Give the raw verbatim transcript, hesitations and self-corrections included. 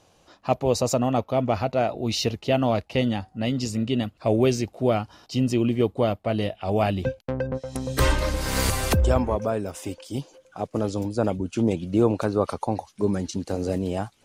Hapo sasa naona kwamba hata ushirikiano wa Kenya na nchi zingine hauwezi kuwa jinsi ulivyokuwa pale awali. Jambo habari rafiki. Hapo nazungumza na Buchumi Gideon, mkazi wa Kakonko, Kigoma nchini Tanzania.